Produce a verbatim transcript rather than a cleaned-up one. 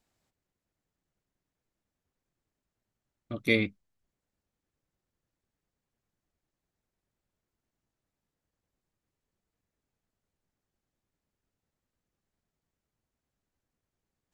Oke.